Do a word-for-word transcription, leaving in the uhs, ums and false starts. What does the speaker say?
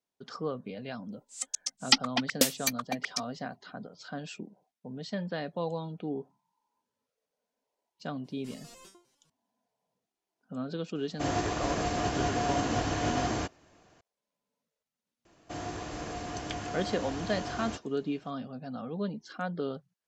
特别亮的。那可能我们现在需要呢再调一下它的参数。我们现在曝光度降低一点，可能这个数值现在特别高了，导致这个光源特别亮。而且我们在擦除的地方也会看到，如果你擦的